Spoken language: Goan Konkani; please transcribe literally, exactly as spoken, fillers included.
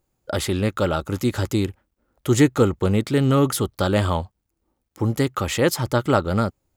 आशिल्ले कलाकृतीखातीर तुजे कल्पनेंतले नग सोदतालें हांव, पूण ते कशेच हाताक लागनात.